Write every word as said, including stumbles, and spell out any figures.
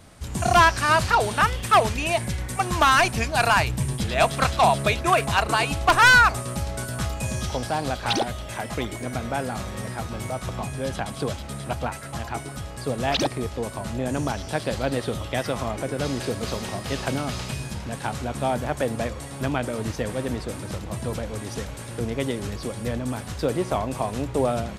ราคาเท่านั้นเท่านี้มันหมายถึงอะไรแล้วประกอบไปด้วยอะไรบ้างโครงสร้างราคาขายปลีกน้ำมันบ้านเราเนี่ยนะครับมันก็ประกอบด้วยสามส่วนหลักๆนะครับส่วนแรกก็คือตัวของเนื้อน้ำมันถ้าเกิดว่าในส่วนของแก๊สโซฮอล์ก็จะต้องมีส่วนผสมของเอทานอลนะครับแล้วก็ถ้าเป็นน้ำมันไบโอดีเซลก็จะมีส่วนผสมของตัวไบโอดีเซลตรงนี้ก็จะอยู่ในส่วนเนื้อน้ำมันส่วนที่สองของตัว